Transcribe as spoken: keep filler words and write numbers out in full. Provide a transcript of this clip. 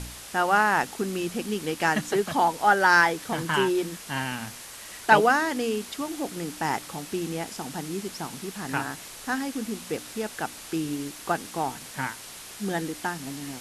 แต่ว่าคุณมีเทคนิคในการซื้อของออนไลน์ของจีนแต่ว่าในช่วงหกหนึ่งแปดของปีนี้สองพันยี่สิบสองที่ผ่านมาถ้าให้คุณทินเปรียบเทียบกับปีก่อนๆเหมือนหรือต่างกันยังไง